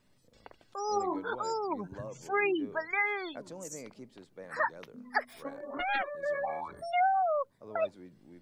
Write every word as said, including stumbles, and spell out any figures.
Ooh, in a good way. Ooh, we love free balloons. That's the only thing that keeps this band together, Brad, is our music. No, Otherwise, we'd, we'd